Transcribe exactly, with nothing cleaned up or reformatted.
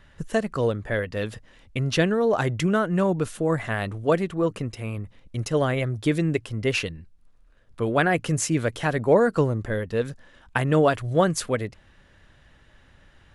Hypothetical imperative. In general, I do not know beforehand what it will contain until I am given the condition. But when I conceive a categorical imperative, I know at once what it is.